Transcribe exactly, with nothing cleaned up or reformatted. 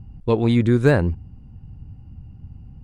What will you do then?